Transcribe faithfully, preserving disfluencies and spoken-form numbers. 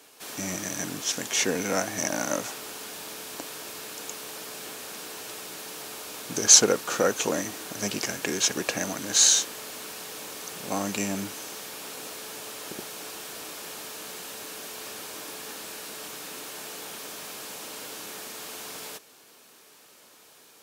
And just make sure that I have this set up correctly. I think you gotta do this every time on this login.